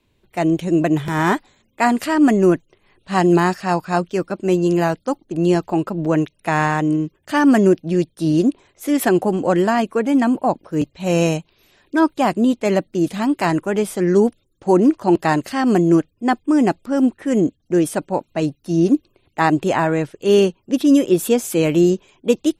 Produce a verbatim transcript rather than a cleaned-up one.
กันถึงปัญหาการฆ่ามนุษย์ผ่านมาข่าวๆเกี่ยวกับแม่หญิงลาวตกเป็นเหยื่อของขบวนการฆ่ามนุษย์อยู่จีนสื่อสังคมออนไลน์ก็ได้นำออกเผยแพร่นอกจากนี้แต่ละปีทางการก็ได้สรุปผลของการฆ่ามนุษย์นับมื้อนับเพิ่มขึ้นโดยเฉพาะไปจีนตามที่ อาร์ เอฟ เอ วิทยุเอเชียเสรีได้ติด